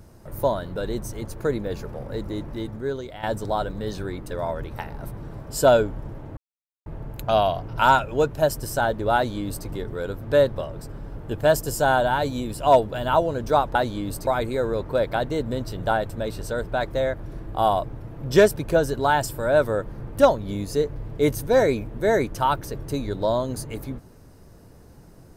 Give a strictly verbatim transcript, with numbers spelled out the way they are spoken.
fun, but it's it's pretty miserable. It, it, it really adds a lot of misery to already have. So, uh, I what pesticide do I use to get rid of bed bugs? The pesticide I use, oh, and I want to drop, I used right here real quick. I did mention diatomaceous earth back there. Uh, just because it lasts forever, don't use it. It's very, very toxic to your lungs. If you